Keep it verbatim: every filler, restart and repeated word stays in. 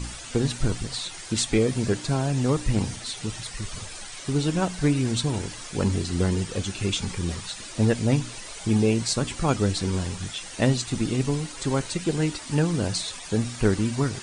For this purpose, he spared neither time nor pains with his pupil. He was about three years old when his learned education commenced, and at length he made such progress in language as to be able to articulate no less than thirty words.